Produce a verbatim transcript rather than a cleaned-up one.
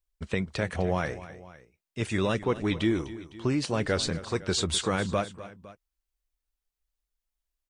ThinkTech Hawaii. If you like what we do, please like us and click the subscribe button.